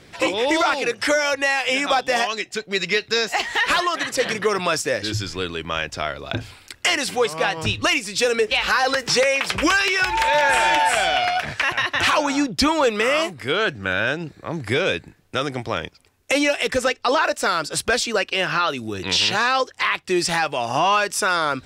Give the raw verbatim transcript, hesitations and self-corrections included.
He, he rocking a curl now, and he about to. How long it took me to get this? How long did it take you to grow the mustache? This is literally my entire life. And his voice oh. got deep. Ladies and gentlemen, yeah. Hyla James Williams. Yeah. How are you doing, man? I'm good, man. I'm good. Nothing complains. And, you know, because, like, a lot of times, especially, like, in Hollywood, mm-hmm. child actors have a hard time